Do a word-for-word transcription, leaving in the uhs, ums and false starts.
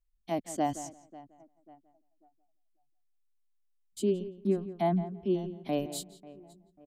excess. G U M P H